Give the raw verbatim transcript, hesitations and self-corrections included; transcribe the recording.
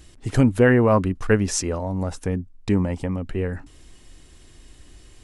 He couldn't very well be Privy Seal unless they do make him appear.